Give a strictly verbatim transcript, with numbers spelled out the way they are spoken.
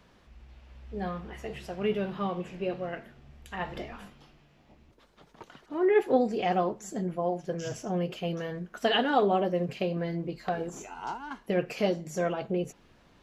No, I think she's like, what are you doing home? You should be at work. I have the day off. I wonder if all the adults involved in this only came in, because like I know a lot of them came in because their kids are like needs.